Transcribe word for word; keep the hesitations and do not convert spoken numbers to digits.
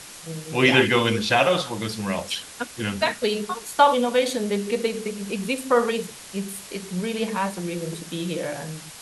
We'll either yeah. go in the shadows or we'll go somewhere else. You know? Exactly. You can't stop innovation. They, they, they exist for a reason. It's, it really has a reason to be here. And